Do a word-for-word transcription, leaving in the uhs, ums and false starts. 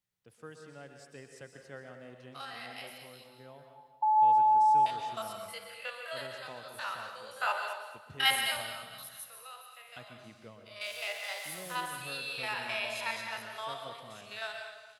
The first United States Secretary on Aging, Amanda Torres-Ville, calls it the silver tsunami. Others call it the shockwave, the pig in the python. I can keep going. You may have even heard President Obama several times